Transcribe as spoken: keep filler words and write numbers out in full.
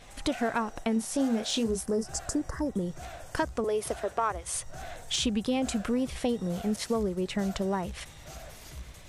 lifted her up and seeing that she was laced too tightly, cut the lace of her bodice. She began to breathe faintly and slowly returned to life.